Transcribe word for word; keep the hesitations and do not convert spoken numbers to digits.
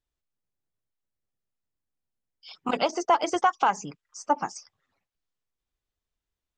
Bueno, este está, este está fácil, está fácil.